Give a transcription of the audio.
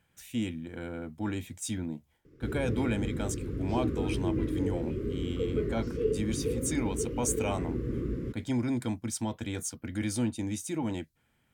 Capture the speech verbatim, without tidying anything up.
портфель более эффективный? Какая доля американских бумаг должна быть в нем? И как диверсифицироваться по странам? Каким рынкам присмотреться при горизонте инвестирования?